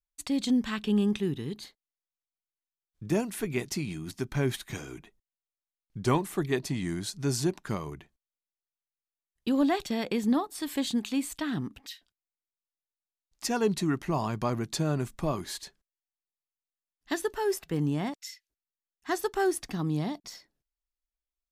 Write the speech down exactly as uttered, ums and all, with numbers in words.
Postage and packing included? Don't forget to use the postcode. Don't forget to use the zip code. Your letter is not sufficiently stamped. Tell him to reply by return of post. Has the post been yet? Has the post come yet?